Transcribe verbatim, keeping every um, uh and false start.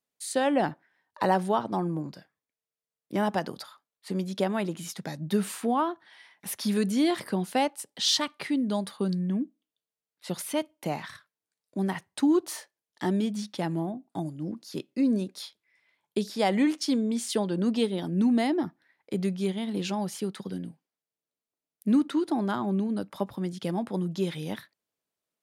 seul à l'avoir dans le monde. Il n'y en a pas d'autre. Ce médicament, il n'existe pas deux fois, ce qui veut dire qu'en fait, chacune d'entre nous, sur cette terre, on a toutes un médicament en nous qui est unique et qui a l'ultime mission de nous guérir nous-mêmes et de guérir les gens aussi autour de nous. Nous toutes, on a en nous notre propre médicament pour nous guérir